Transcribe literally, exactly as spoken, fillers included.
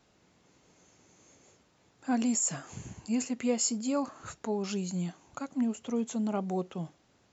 алиса если б я сидел в полжизни как мне устроиться на работу